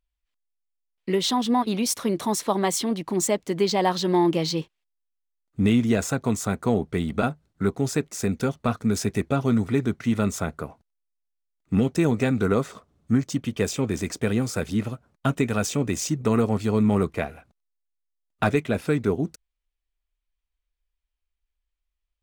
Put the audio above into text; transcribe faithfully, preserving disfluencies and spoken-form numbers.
Le changement illustre une transformation du concept déjà largement engagé. Né il y a cinquante-cinq ans aux Pays-Bas, le Concept Center Park ne s'était pas renouvelé depuis vingt-cinq ans. Montée en gamme de l'offre, multiplication des expériences à vivre, intégration des sites dans leur environnement local. Avec la feuille de route,